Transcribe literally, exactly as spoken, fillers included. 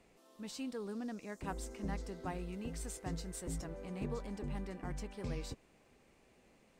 Machined aluminum ear cups connected by a unique suspension system enable independent articulation.